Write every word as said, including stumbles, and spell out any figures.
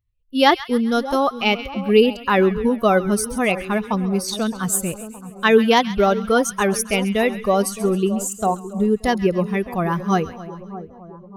ইয়াত উন্নত at grade আৰু ভূগৰ্ভস্থ ৰেখাৰ সংমিশ্ৰণ আছে আৰু ইয়াত ব্ৰডগজ আৰু ষ্টেণ্ডাৰ্ড গজ ৰোলিং ষ্টক দুয়োটা ব্যৱহাৰ কৰা হয়।